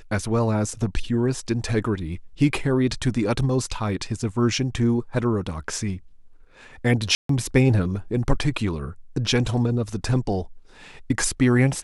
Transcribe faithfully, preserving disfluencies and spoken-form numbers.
as well as the purest integrity, he carried to the utmost height his aversion to heterodoxy. And James Bainham, in particular, a gentleman of the Temple, experienced